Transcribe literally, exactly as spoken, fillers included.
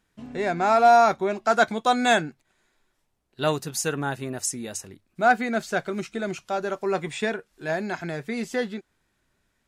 هي مالك وين قدك مطنن؟ لو تبصر ما في نفسي يا سليم. ما في نفسك، المشكلة مش قادر أقول لك بشر لأن احنا في سجن.